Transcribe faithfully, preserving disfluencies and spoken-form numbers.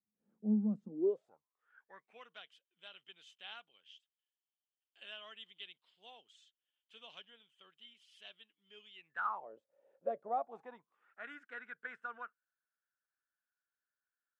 or Russell Wilson, or quarterbacks that have been established and that aren't even getting close to the one hundred thirty-seven million dollars that Garoppolo's getting. And he's getting it based on what?